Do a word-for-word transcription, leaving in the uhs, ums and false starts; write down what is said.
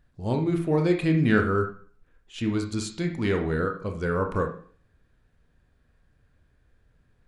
Long before they came near her, she was distinctly aware of their approach.